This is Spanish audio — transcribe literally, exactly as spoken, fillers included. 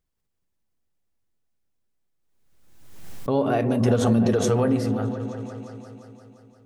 Oh, ay, mentiroso, mentiroso, buenísima.